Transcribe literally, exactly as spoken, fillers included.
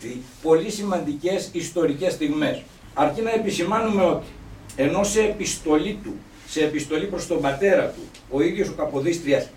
πολύ σημαντικές ιστορικές στιγμές. Αρκεί να επισημάνουμε ότι ενώ σε επιστολή του, σε επιστολή προς τον πατέρα του, ο ίδιος ο Καποδίστριας